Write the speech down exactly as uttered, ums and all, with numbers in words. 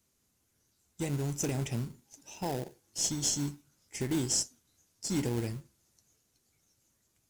燕中自良臣，号西溪，直隶冀州人。